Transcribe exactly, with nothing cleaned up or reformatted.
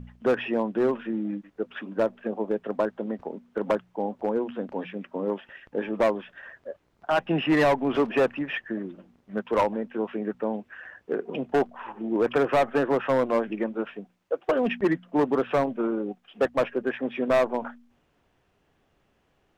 da região deles e da possibilidade de desenvolver trabalho também com, trabalho com, com eles, em conjunto com eles, ajudá-los a atingirem alguns objetivos que, naturalmente, eles ainda estão uh, um pouco atrasados em relação a nós, digamos assim. Foi um espírito de colaboração de perceber como as coisas funcionavam